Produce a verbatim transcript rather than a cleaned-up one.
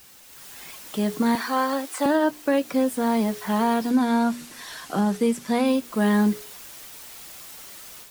Give my heart a break, 'cause I have had enough of these playground